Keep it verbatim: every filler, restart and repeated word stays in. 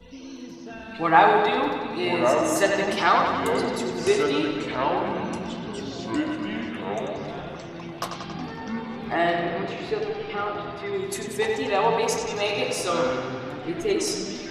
What I would do is would set the count to two fifty. Set the count to two fifty. And once you set the count to two fifty, that will basically make it so it takes